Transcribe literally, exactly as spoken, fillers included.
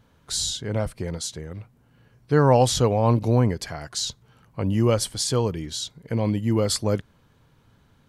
in Afghanistan, there are also ongoing attacks on U S facilities and on the U S-led